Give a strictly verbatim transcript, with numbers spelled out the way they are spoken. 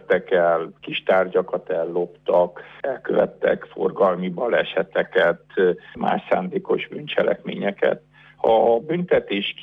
el, kis tárgyakat elloptak, elkövettek forgalmi baleseteket, más szándékos bűncselekményeket. Ha a büntetés